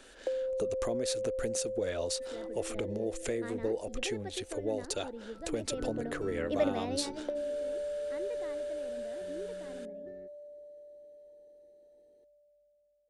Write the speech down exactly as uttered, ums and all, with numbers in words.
that the promise of the Prince of Wales offered a more favourable opportunity for Walter to enter upon the career of arms.